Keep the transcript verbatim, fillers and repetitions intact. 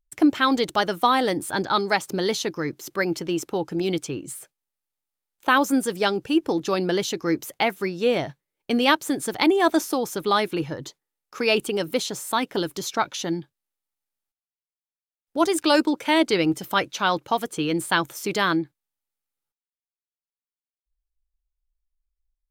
compounded by the violence and unrest militia groups bring to these poor communities. Thousands of young people join militia groups every year, in the absence of any other source of livelihood, creating a vicious cycle of destruction. What is Global Care doing to fight child poverty in South Sudan?